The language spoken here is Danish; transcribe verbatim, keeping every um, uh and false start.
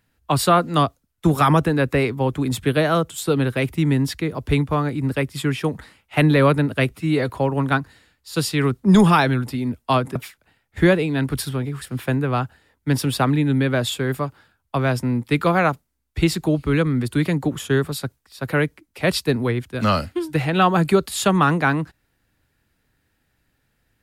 Og så når du rammer den der dag, hvor du er inspireret, du sidder med det rigtige menneske og pingponger i den rigtige situation, han laver den rigtige akkordrundgang, så siger du, nu har jeg melodien, og jeg hørte en eller anden på et tidspunkt, jeg kan ikke huske, hvad fanden det var, men som sammenlignede med at være surfer, og være sådan, det kan godt være, der er pisse gode bølger, men hvis du ikke er en god surfer, så, så kan du ikke catch den wave der. Nej. Så det handler om at have gjort det så mange gange.